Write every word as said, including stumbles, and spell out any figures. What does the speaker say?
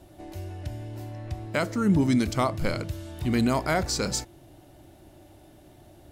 After removing the top pad, you may now access